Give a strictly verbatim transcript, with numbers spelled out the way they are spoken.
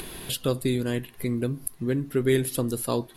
West of the United Kingdom, wind prevails from the south.